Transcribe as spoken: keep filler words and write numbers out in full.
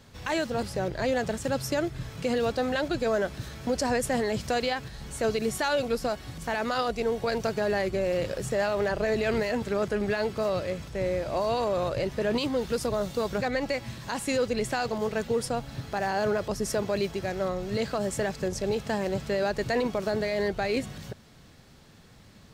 Hay otra opción, hay una tercera opción que es el voto en blanco y que bueno, muchas veces en la historia se ha utilizado, incluso Saramago tiene un cuento que habla de que se daba una rebelión mediante el voto en blanco este, o el peronismo incluso cuando estuvo, prácticamente ha sido utilizado como un recurso para dar una posición política, ¿no? Lejos de ser abstencionistas en este debate tan importante que hay en el país.